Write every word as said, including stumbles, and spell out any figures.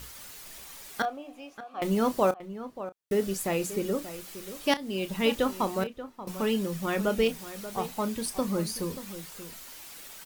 আমি যি স্থানীয় পৰমাণীয় পৰলৈ বিচাৰিছিলোঁ সেয়া নিৰ্ধাৰিত সময়ত অনুসৰি নোহোৱাৰ বাবে অসন্তুষ্ট হৈছোঁ।